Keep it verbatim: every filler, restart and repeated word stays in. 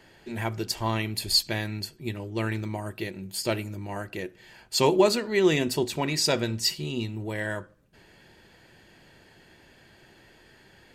didn't have the time to spend, you know, learning the market and studying the market. So it wasn't really until twenty seventeen where